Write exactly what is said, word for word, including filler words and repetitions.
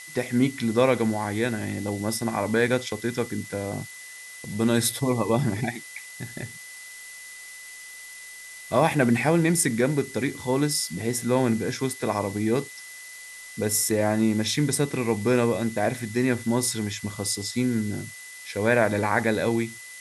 تحميك لدرجة معينة، يعني لو مثلا عربية جت شاطتك انت، ربنا يسترها بقى معاك. اه احنا بنحاول نمسك جنب الطريق خالص، بحيث اللي هو ما نبقاش وسط العربيات. بس يعني ماشيين بستر ربنا بقى، انت عارف الدنيا في مصر مش مخصصين شوارع للعجل قوي.